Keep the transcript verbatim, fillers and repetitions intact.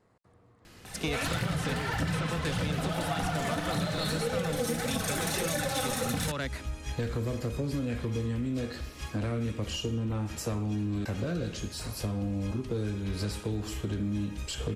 Jest w sobotę Międzypoznańska Warta zagra ze Stanowskim Zielonych Świetny Dworek. Jako Warta Poznań, jako Beniaminek realnie patrzymy na całą tabelę, czy całą grupę zespołów, z którymi przychodzi